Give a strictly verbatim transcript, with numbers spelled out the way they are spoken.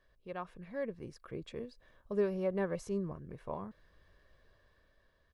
He had often heard of these creatures, although he had never seen one before.